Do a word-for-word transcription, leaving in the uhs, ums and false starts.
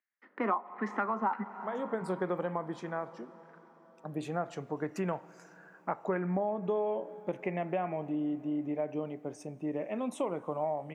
Però questa cosa... Ma io penso che dovremmo avvicinarci, avvicinarci un pochettino a quel modo, perché ne abbiamo di, di, di ragioni per sentire, e non solo economiche,